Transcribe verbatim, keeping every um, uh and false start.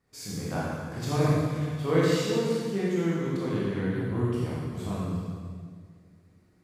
있습니다. 그 전에 저의 시험 스케줄부터 얘기를 해볼게요. 우선